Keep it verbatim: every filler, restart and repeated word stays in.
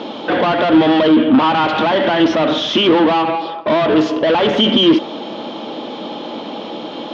Quarter Mumbai Maharashtra, right answer C होगा। और इस एल आई सी की